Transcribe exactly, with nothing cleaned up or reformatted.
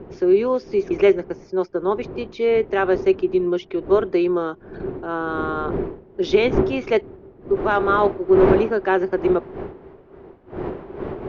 съюз и излезнаха с едно становище, че трябва всеки един мъжки отбор да има а, женски. След това малко го намалиха, казаха да има